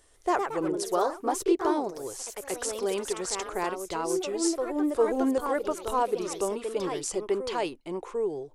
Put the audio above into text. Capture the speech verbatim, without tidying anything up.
That woman's wealth must be boundless, exclaimed aristocratic dowagers, for whom the grip of poverty's bony fingers had been tight and cruel.